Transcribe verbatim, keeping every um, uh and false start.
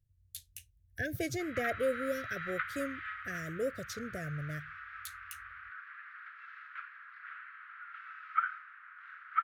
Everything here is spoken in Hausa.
An fi jin daɗin ruwan abokin a lokacin damina.